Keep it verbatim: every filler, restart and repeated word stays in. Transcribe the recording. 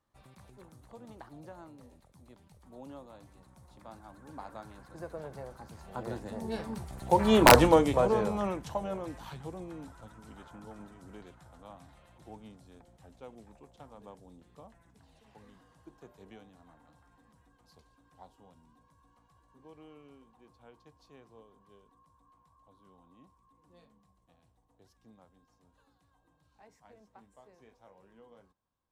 서른이 낭자한 게 모녀가 이제 집안하고 마당에서 그 사건을 제가 갔었어요. 아 그러세요? 네. 거기 마지막에 혈흔을 처음에는 다 혈흔 가지고 이제 증거물이 의뢰됐다가 거기 이제 발자국을 쫓아가다 보니까 거기 끝에 대변이 하나 있었어. 과수원인데 그거를 이제 잘 채취해서 이제 과수요원이 네. 네, 베스킨 라빈스 아이스크림, 아이스크림 박스. 박스에 잘 얼려가지고.